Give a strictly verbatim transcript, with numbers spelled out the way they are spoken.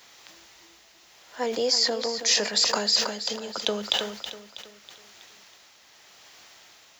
алиса лучше рассказывает анекдоты